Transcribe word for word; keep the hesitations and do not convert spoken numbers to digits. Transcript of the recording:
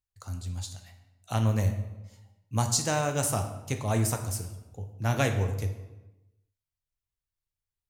感じましたね。あのね、町田がさ、結構ああいうサッカーするの。こう長いボール蹴って